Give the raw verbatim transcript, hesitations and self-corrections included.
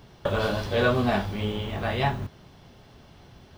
เออแล้วมึงอ่ะมีอะไรยัง